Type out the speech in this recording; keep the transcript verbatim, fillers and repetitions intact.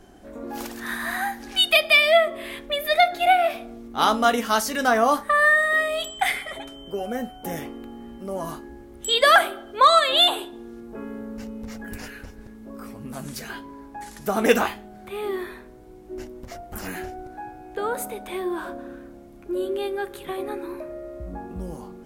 見てて、水がきれい。あんまり走るなよ。はーい。ごめんってのは。ひどい、もういい。こんなんじゃダメだ。テウ、どうしてテウは人間が嫌いなの？の